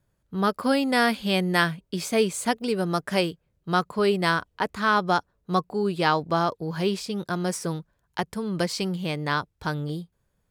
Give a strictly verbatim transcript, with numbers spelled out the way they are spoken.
ꯃꯈꯣꯏꯅ ꯍꯦꯟꯅ ꯏꯁꯩ ꯁꯛꯂꯤꯕꯃꯈꯩ, ꯃꯈꯣꯏꯅ ꯑꯊꯥꯕ ꯃꯀꯨ ꯌꯥꯎꯕ ꯎꯍꯩꯁꯤꯡ ꯑꯃꯁꯨꯡ ꯑꯊꯨꯝꯕꯁꯤꯡ ꯍꯦꯟꯅ ꯐꯪꯏ꯫